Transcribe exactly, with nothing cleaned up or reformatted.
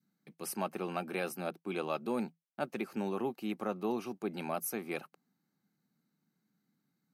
И посмотрел на грязную от пыли ладонь, отряхнул руки и продолжил подниматься вверх.